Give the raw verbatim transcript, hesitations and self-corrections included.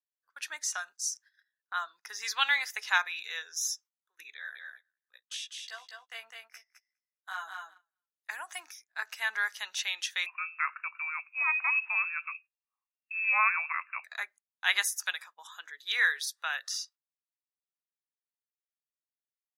which makes sense. Um, because he's wondering if the cabbie is leader, which I don't, don't think, think um, I don't think a Kandra can change fate. I, I guess it's been a couple hundred years, but